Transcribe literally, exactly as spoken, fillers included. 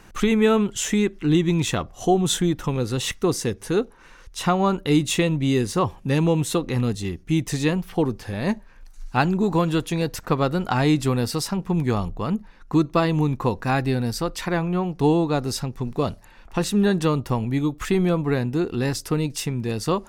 프리미엄 수입 리빙샵 홈 스위트홈에서 식도 세트, 창원 에이치 앤 비에서 내 몸속 에너지 비트젠 포르테, 안구 건조증에 특허받은 아이존에서 상품 교환권, 굿바이 문코 가디언에서 차량용 도어가드 상품권, 팔십 년 전통 미국 프리미엄 브랜드 레스토닉 침대에서